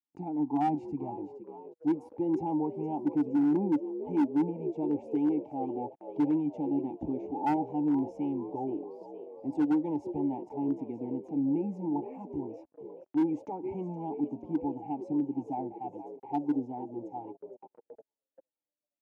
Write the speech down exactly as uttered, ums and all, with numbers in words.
got in our garage together. We'd spend time working out because we knew, hey, we need each other staying accountable, giving each other that push. We're all having the same goals. And so we're going to spend that time together. And it's amazing what happens when you start hanging out with the people that have some of the desired habits, have the desired mentality.